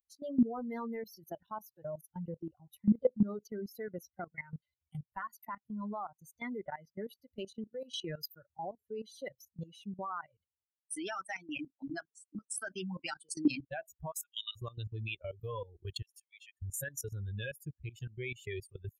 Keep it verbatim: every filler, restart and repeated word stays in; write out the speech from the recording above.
more male nurses at hospitals under the Alternative Military Service Program, and fast-tracking a law to standardize nurse-to-patient ratios for all three shifts nationwide. 只要在年我们的设定目标就是年 That's possible as long as we meet our goal, which is to reach a consensus on the nurse-to-patient ratios for the